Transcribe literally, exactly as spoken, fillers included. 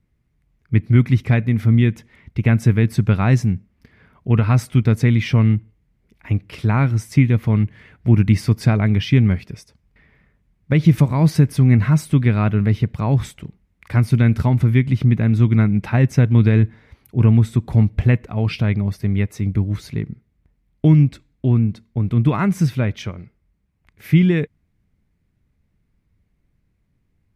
mit Möglichkeiten informiert, die ganze Welt zu bereisen? Oder hast du tatsächlich schon ein klares Ziel davon, wo du dich sozial engagieren möchtest? Welche Voraussetzungen hast du gerade und welche brauchst du? Kannst du deinen Traum verwirklichen mit einem sogenannten Teilzeitmodell oder musst du komplett aussteigen aus dem jetzigen Berufsleben? Und, und, und. Und du ahnst es vielleicht schon. Viele